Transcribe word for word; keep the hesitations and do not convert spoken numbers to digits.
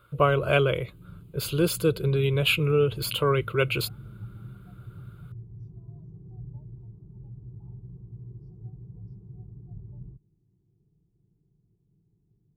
Bile Alley is listed in the National Historic Register.